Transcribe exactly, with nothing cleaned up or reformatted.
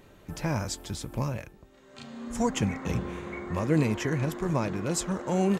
task to supply it. Fortunately, Mother Nature has provided us her own